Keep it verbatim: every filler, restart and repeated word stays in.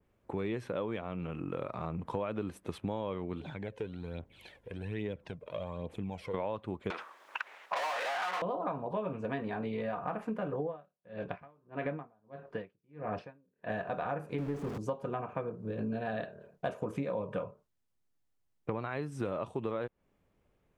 كويسة قوي عن ال... عن قواعد الاستثمار والحاجات ال- اللي هي بتبقى في المشروعات وكده. اه يعني انا بدور على الموضوع ده من زمان، يعني عارف انت اللي هو آه، بحاول ان انا اجمع معلومات كتير عشان آه، ابقى عارف ايه البيزنس بالظبط اللي انا حابب ان انا ادخل فيه او ابداه. طب انا عايز اخد رأيك